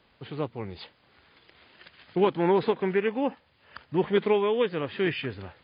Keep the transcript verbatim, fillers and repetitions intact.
Все заполнить. Вот мы на высоком берегу. Двухметровое озеро, все исчезло.